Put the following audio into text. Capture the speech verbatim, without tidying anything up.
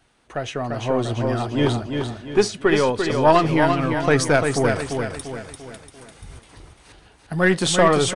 pressure on pressure the hose on the when hose you're not using it. Using it. This is pretty this old, is pretty so old. While I'm here, I'm going to replace that for you. I'm ready to solder this